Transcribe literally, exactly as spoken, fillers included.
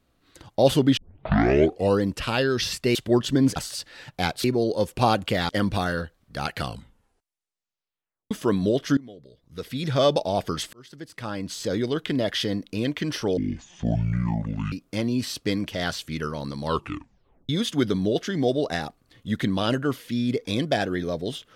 Also, be sure our entire state sportsman's at stable of podcast empire dot com. From Moultrie Mobile, the Feed Hub offers first-of-its-kind cellular connection and control for nearly any spin cast feeder on the market. Used with the Moultrie Mobile app, you can monitor feed and battery levels,